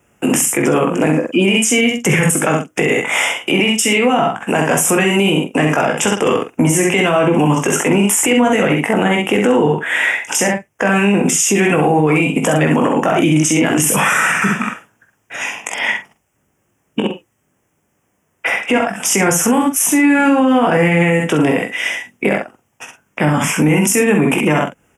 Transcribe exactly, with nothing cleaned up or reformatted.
んですけど、なんかイリチってやつがあって、イリチはなんかそれになんかちょっと水気のあるものってですか、煮付けまではいかないけど若干汁の多い炒め物がイリチなんですよ。いや違う、そのつゆはえーっとねいやいやめんつゆでもいけいや